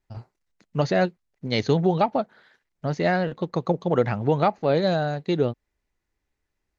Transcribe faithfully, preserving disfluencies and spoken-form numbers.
Nó sẽ nhảy xuống vuông góc á, nó sẽ có có, có có một đường thẳng vuông góc với ờ, cái đường